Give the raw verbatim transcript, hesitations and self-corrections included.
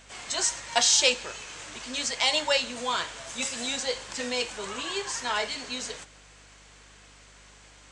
just a shaper. You can use it any way you want. You can use it to make the leaves. Now, I didn't use it